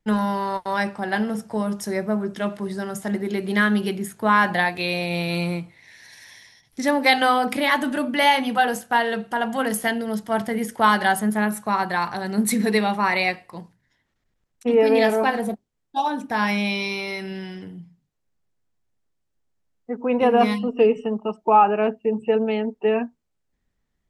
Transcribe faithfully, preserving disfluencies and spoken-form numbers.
No, ecco, all'anno scorso che poi purtroppo ci sono state delle dinamiche di squadra che diciamo che hanno creato problemi, poi lo spa- il pallavolo essendo uno sport di squadra, senza la squadra eh, non si poteva fare, ecco. Sì, E è quindi la squadra vero. si è tolta e, E quindi e adesso niente. sei senza squadra essenzialmente.